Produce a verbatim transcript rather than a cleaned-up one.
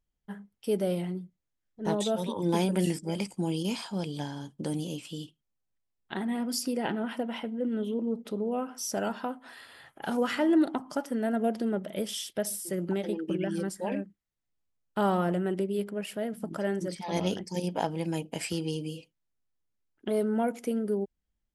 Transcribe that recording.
كده يعني طب الموضوع شغل فيه اونلاين difficult بالنسبة شوية. لك مريح ولا الدنيا ايه فيه؟ انا بصي، لا انا واحده بحب النزول والطلوع الصراحه. هو حل مؤقت ان انا برضو ما بقاش بس دماغي لما البيبي كلها يكبر. مثلا. اه لما البيبي يكبر شويه بفكر انزل كنت شغالة طبعا ايه أكيد. طيب قبل ما يبقى فيه بيبي؟ ماركتينج